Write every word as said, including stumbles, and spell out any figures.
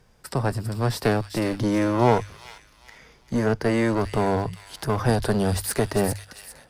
スト始めましたよっていう理由を岩田優吾と伊藤隼人に押し付けて